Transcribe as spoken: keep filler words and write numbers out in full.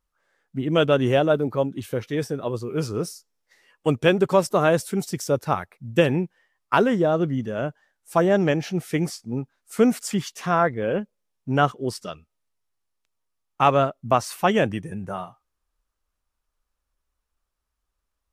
Wie immer da die Herleitung kommt, ich verstehe es nicht, aber so ist es. Und Pentekoste heißt fünfzigster Tag. Denn alle Jahre wieder feiern Menschen Pfingsten fünfzig Tage nach Ostern. Aber was feiern die denn da?